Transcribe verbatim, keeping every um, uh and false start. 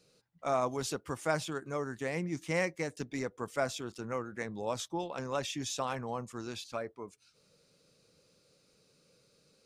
uh, was a professor at Notre Dame. You can't get to be a professor at the Notre Dame Law School unless you sign on for this type of